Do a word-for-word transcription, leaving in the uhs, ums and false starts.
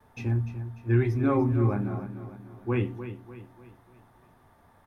There is no you and I. Wait.